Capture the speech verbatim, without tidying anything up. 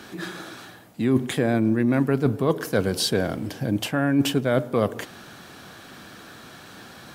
You can remember the book that it's in and turn to that book.